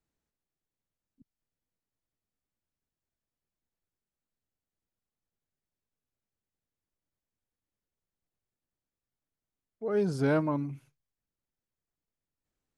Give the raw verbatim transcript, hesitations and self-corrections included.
Pois é, mano.